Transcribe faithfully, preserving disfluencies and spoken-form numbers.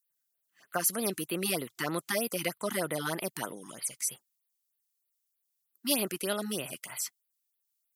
Kasvojen piti miellyttää, mutta ei tehdä koreudellaan epäluuloiseksi. Miehen piti olla miehekäs.